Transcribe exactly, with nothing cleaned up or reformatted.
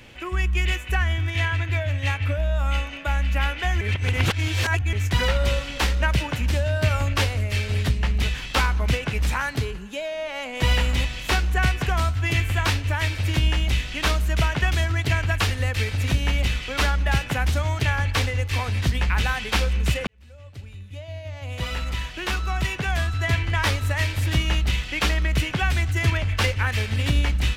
The wickedest time, me and my girl a come. Benjamin, me the sheep like it's strong. Now put it down, yeah. Papa make it handy, yeah. Sometimes coffee, sometimes tea. You know, say about the Americans a celebrity. We ram dance at town and in the country. I like the girls, me say them love we, yeah. Look how the girls, them nice and sweet. The glimity, glamity, way they underneath.